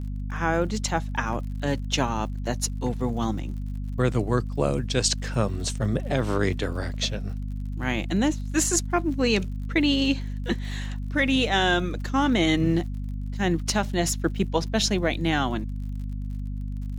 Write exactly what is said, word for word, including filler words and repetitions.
how to tough out a job that's overwhelming. Where the workload just comes from every direction. Right. And this this is probably a pretty pretty um, common kind of toughness for people, especially right now. And